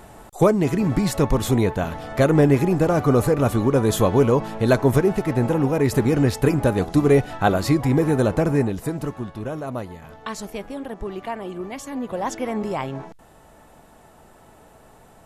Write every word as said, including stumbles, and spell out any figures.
Juan Negrín visto por su nieta. Carmen Negrín dará a conocer la figura de su abuelo en la conferencia que tendrá lugar este viernes treinta de octubre a las siete y media de la tarde en el Centro Cultural Amaya. Asociación Republicana Irunesa Nicolás Guerendiain.